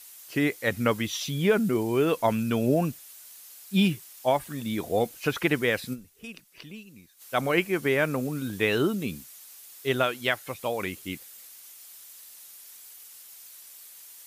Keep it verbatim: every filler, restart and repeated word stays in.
til, at når vi siger noget om nogen i offentlige rum, så skal det være sådan helt klinisk. Der må ikke være nogen ladning. Eller jeg forstår det ikke helt.